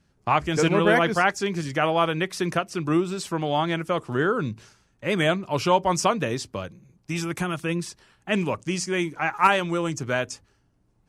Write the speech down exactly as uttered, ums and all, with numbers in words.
Hopkins didn't really practice. like practicing because he's got a lot of nicks and cuts and bruises from a long N F L career. And, hey, man, I'll show up on Sundays, but these are the kind of things. And, look, these things, I, I am willing to bet